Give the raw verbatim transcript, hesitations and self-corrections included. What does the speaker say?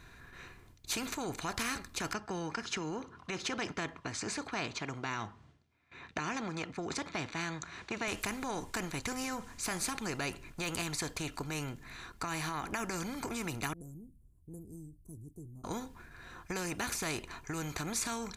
Chính phủ phó thác cho các cô, các chú việc chữa bệnh tật và giữ sức khỏe cho đồng bào. Đó là một nhiệm vụ rất vẻ vang, vì vậy cán bộ cần phải thương yêu, săn sóc người bệnh như anh em ruột thịt của mình, coi họ đau đớn cũng như mình đau đớn. Lương y phải như từ mẫu. Lời bác dạy luôn thấm sâu